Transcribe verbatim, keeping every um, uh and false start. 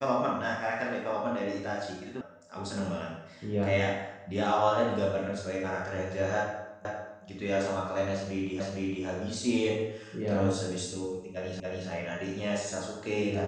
Kalau temen, nah karakter development dari Itachi itu tuh aku seneng banget. Iya. Kayak dia awalnya digambarkan sebagai karakter yang jahat gitu ya, sama klannya sendiri diha sendiri dihabisin, Iya. terus habis itu ketika nyisa nyisain adiknya si Sasuke itu Iya.